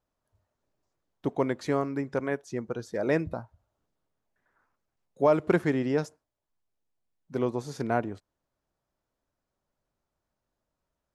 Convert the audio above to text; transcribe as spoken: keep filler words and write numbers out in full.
tu conexión de internet siempre sea lenta. ¿Cuál preferirías de los dos escenarios?